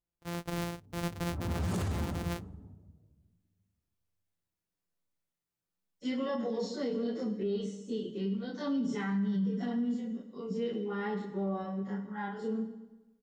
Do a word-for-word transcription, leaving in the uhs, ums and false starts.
যেগুলো বলছো এগুলো তো বেসিক, এগুলো তো আমি জানি, কিন্তু আমি যে ওই যে হোয়াইট বল, তারপর আরো যেমন